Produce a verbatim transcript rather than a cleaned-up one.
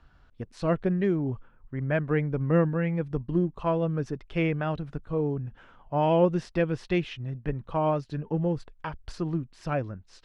Yet Sarka knew, remembering the murmuring of the blue column as it came out of the cone, all this devastation had been caused in almost absolute silence,